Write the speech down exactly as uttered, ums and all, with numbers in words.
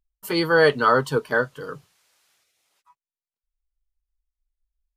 Favorite Naruto character?